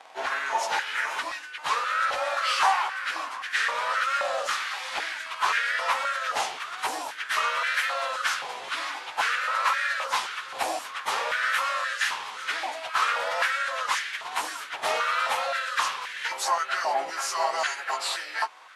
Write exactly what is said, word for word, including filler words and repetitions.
Upside down, inside out, I'm